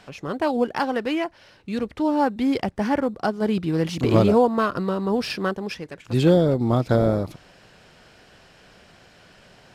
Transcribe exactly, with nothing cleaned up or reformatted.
معناتها والاغلبيه يربطوها بالتهرب الضريبي ولا الجبائي اللي هو ما ماهوش معناتها مش هيك ديجا معناتها